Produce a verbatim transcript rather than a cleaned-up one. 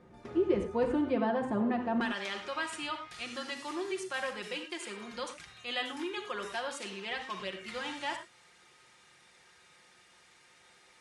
y después son llevadas a una cámara de alto vacío en donde con un disparo de veinte segundos el aluminio colocado se libera convertido en gas